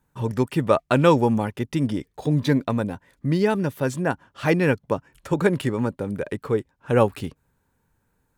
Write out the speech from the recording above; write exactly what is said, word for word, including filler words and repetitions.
ꯍꯧꯗꯣꯛꯈꯤꯕ ꯑꯅꯧꯕ ꯃꯥꯔꯀꯦꯇꯤꯡꯒꯤ ꯈꯣꯡꯖꯪ ꯑꯃꯅ ꯃꯤꯌꯥꯝꯅ ꯐꯖꯅ ꯍꯥꯏꯅꯔꯛꯄ ꯊꯣꯛꯍꯟꯈꯤꯕ ꯃꯇꯝꯗ ꯑꯩꯈꯣꯏ ꯍꯔꯥꯎꯈꯤ ꯫